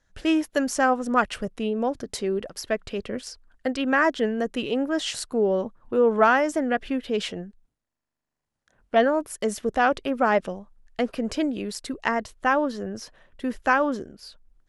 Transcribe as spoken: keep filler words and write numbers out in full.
pleased themselves much with the multitude of spectators, and imagine that the English school will rise in reputation. Reynolds is without a rival, and continues to add thousands to thousands.